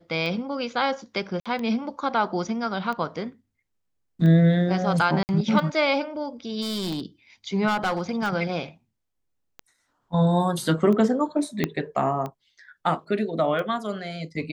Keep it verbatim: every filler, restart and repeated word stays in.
때, 행복이 쌓였을 때 그 삶이 행복하다고 생각을 하거든. 그래서 음, 나는 현재의 행복이 중요하다고 생각을 해. 어, 진짜 그렇게 생각할 수도 있겠다. 아, 그리고 나 얼마 전에 되게